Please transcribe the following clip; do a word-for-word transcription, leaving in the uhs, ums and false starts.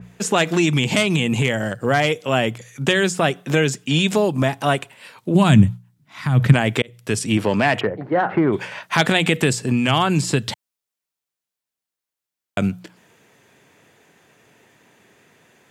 just like leave me hanging here, right? Like there's like there's evil ma- like one, how can I get this evil magic? Yeah. Two, how can I get this non-satanic um